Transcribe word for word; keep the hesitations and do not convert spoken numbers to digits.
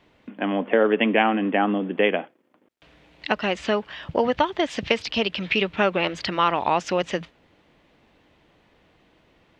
and we'll tear everything down and download the data. Okay, so, well, with all the sophisticated computer programs to model all sorts of